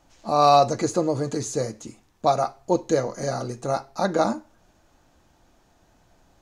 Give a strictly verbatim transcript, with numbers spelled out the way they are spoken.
A da questão noventa e sete para hotel é a letra H.